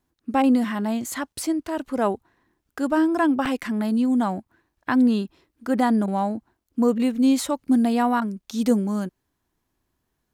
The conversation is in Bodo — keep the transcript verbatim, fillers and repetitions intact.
बायनो हानाय साबसिन तारफोराव गोबां रां बाहायखांनायनि उनाव आंनि गोदान न'आव मोब्लिबनि शक मोननायाव आं गिदोंमोन।